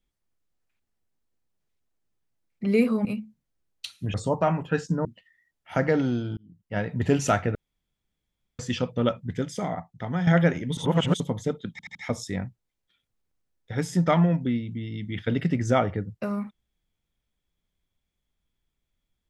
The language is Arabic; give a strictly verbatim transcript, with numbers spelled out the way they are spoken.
ليه هو ايه؟ مش بس هو طعمه تحس ان هو حاجه ال... يعني بتلسع كده. بس شطه لا بتلسع طعمها حاجه ايه، بص هو عشان بس هي بتتحس يعني. تحس ان طعمه بي... بي... بيخليك تجزعي كده. اه.